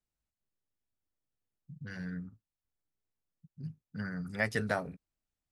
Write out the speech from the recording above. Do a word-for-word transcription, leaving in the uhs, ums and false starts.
Ừ. Ừ. Ngay trên đầu.